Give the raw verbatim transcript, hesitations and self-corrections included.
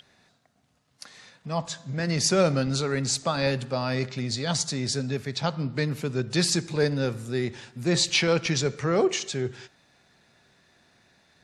Not many sermons are inspired by Ecclesiastes, and if it hadn't been for the discipline of the this church's approach to